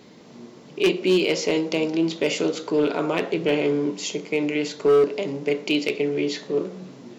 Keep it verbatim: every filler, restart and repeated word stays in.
A P S N Tanglin Special School, Ahmad Ibrahim Secondary School and Beatty Secondary School.